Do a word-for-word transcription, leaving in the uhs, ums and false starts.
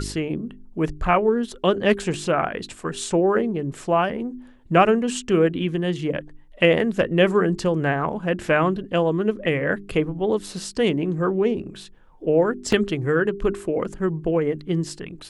seemed, with powers unexercised for soaring and flying, not understood even as yet, and that never until now had found an element of air capable of sustaining her wings, or tempting her to put forth her buoyant instincts.